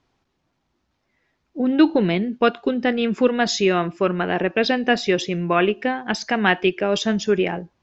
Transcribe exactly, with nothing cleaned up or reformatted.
Un document pot contenir informació en forma de representació simbòlica, esquemàtica o sensorial.